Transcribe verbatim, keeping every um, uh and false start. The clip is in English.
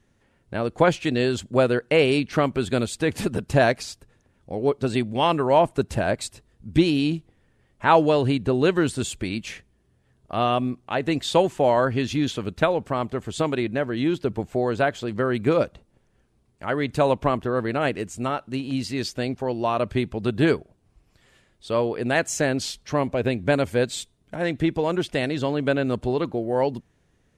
Now, the question is whether, A, Trump is going to stick to the text, or what, does he wander off the text? B, how well he delivers the speech. Um, I think so far his use of a teleprompter for somebody who'd never used it before is actually very good. I read teleprompter every night. It's not the easiest thing for a lot of people to do. So in that sense, Trump, I think, benefits. I think people understand he's only been in the political world